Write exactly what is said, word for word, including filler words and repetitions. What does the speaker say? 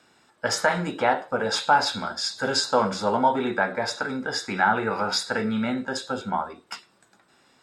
Està indicat per a espasmes, trastorns de la mobilitat gastrointestinal i restrenyiment espasmòdic.